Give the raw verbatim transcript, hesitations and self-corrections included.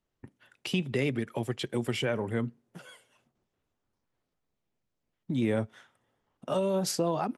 Keith David over overshadowed him. Yeah. Uh, so I'm